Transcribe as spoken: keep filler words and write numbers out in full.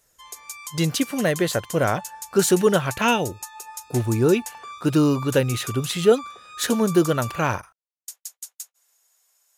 दिन्थिफुंनाय बेसादफोरा गोसो बोनो हाथाव, गुबैयै गोदो-गोदायनि सोदोमस्रिजों सोमोन्दो गोनांफ्रा।